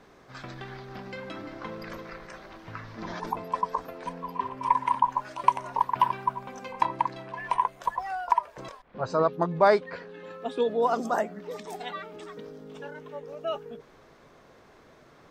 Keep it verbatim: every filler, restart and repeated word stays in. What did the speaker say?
Masarap mag-bike. Masubo ang bike.